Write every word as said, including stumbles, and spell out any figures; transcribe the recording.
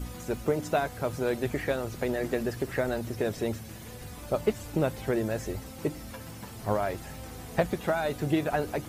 the print stack of the execution of the final description and this kind of things. So it's not really messy. It's alright. Have to try to give an,